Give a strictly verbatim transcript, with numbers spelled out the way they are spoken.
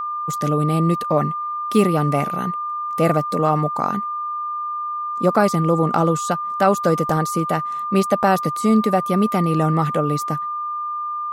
keskusteluineen nyt on, kirjan verran. Tervetuloa mukaan. Jokaisen luvun alussa taustoitetaan sitä, mistä päästöt syntyvät ja mitä niille on mahdollista